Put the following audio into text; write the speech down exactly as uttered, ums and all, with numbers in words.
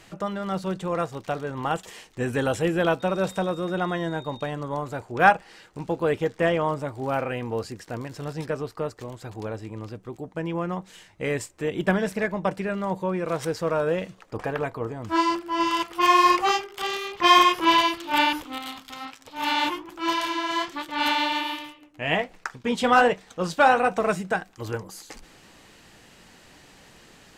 De unas ocho horas o tal vez más, desde las seis de la tarde hasta las dos de la mañana. Acompáñanos, vamos a jugar un poco de G T A y vamos a jugar Rainbow Six también. Son las únicas dos cosas que vamos a jugar, así que no se preocupen. Y bueno, este y también les quería compartir el nuevo hobby, raza. Es hora de tocar el acordeón. ¿Eh? ¡Pinche madre! Los espero al rato, racita. Nos vemos.